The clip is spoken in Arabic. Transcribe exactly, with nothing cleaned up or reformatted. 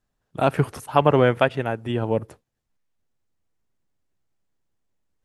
لا، في خطوط حمراء ما ينفعش نعديها برضه.